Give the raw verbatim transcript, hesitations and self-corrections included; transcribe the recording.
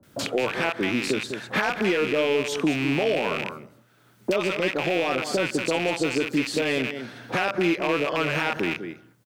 or happy. He says, happy are those who mourn. Doesn't make a whole lot of sense. It's almost as if he's saying, happy are the unhappy.